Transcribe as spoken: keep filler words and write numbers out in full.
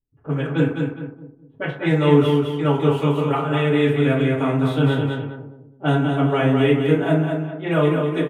commitment, especially in those, you know, those sort of mountain areas with Elliot Anderson and and, and Ryan Yates, and, and, and you know, they,